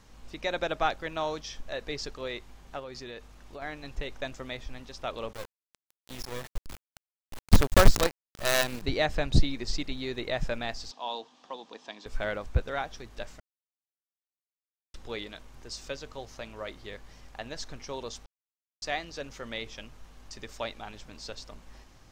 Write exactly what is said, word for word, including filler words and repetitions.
If you get a bit of background knowledge, it basically allows you to learn and take the information in just that little bit easily. So firstly, um, the F M C, the C D U, the F M S is all probably things you've heard of, but they're actually different. Display unit, this physical thing right here, and this control display sends information to the flight management system.